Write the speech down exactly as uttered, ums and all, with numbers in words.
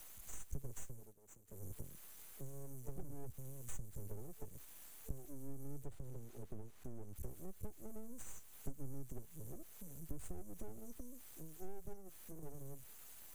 to get started or something like that. Um, but when you have something to work with, uh, you need to find out like what the important equipment is that you need to get right before you do anything. And all the, you know,